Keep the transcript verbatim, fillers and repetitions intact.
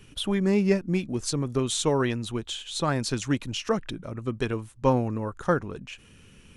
So we may yet meet with some of those saurians which science has reconstructed out of a bit of bone or cartilage.